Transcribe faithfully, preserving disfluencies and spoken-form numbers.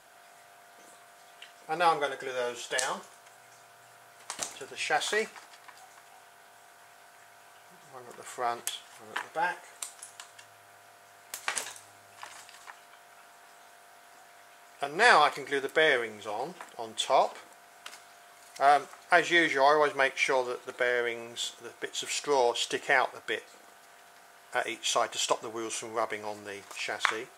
And now I'm going to glue those down to the chassis. One at the front, one at the back. And now I can glue the bearings on, on top. Um, as usual, I always make sure that the bearings, the bits of straw, stick out a bit at each side to stop the wheels from rubbing on the chassis.